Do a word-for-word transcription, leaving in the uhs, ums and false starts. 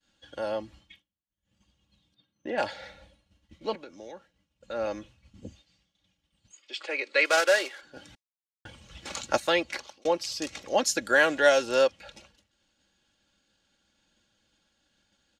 Um, yeah, a little bit more. Um, just take it day by day. I think once it, once the ground dries up,